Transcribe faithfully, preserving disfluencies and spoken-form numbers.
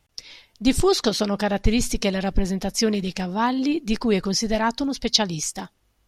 Di Fusco sono caratteristiche le rappresentazioni dei cavalli di cui è considerato uno specialista.